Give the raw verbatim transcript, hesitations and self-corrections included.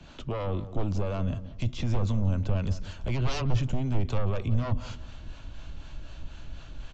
با گل زدنه، هیچ چیزی از اون مهمتر نیست. اگه غرق بشی تو این دیتا و اینا